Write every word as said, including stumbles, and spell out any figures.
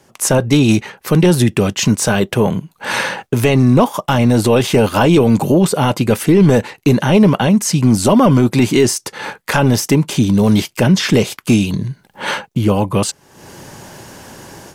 Zadeh von der Süddeutschen Zeitung. Wenn noch eine solche Reihung großartiger Filme in einem einzigen Sommer möglich ist, kann es dem Kino nicht ganz schlecht gehen. Jorgos